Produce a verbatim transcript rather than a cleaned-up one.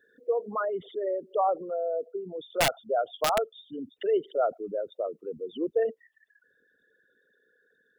Tocmai se toarnă primul strat de asfalt, sunt trei straturi de asfalt prevăzute.